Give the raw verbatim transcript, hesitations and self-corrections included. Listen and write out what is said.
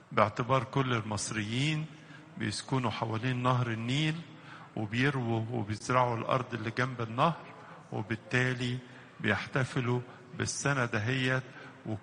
باعتبار كل المصريين بيسكنوا حوالين نهر النيل وبيرووا وبيزرعوا الأرض اللي جنب النهر، وبالتالي بيحتفلوا بالسنة دهيت